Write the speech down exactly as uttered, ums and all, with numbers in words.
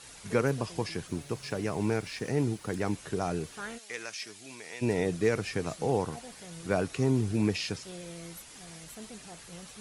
התגרה בחושך, מתוך שהיה אומר שאין הוא קיים כלל, אלא שהוא מעין העדר של האור, ועל כן הוא משס...